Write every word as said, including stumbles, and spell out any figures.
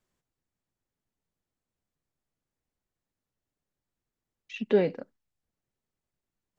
是对的。